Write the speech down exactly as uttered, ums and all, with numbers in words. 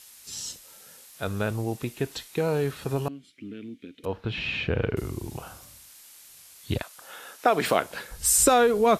And then we'll be good to go for the last little bit of the show. Yeah, that'll be fine. So, welcome.